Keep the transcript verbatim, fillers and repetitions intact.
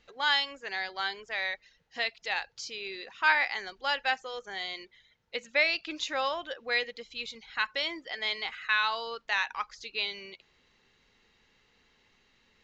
lungs, and our lungs are hooked up to the heart and the blood vessels, and it's very controlled where the diffusion happens and then how that oxygen